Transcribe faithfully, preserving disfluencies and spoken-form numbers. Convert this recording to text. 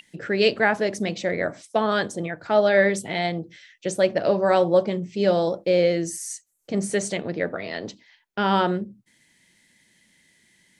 create graphics, make sure your fonts and your colors and just like the overall look and feel is consistent with your brand. Um,